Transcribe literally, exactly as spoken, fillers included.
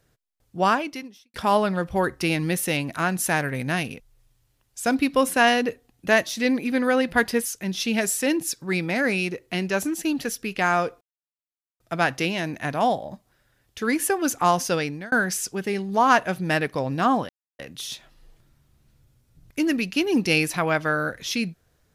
Why didn't she call and report Dan missing on Saturday night? Some people said that she didn't even really participate, and she has since remarried and doesn't seem to speak out about Dan at all. Teresa was also a nurse with a lot of medical knowledge. In the beginning days, however, she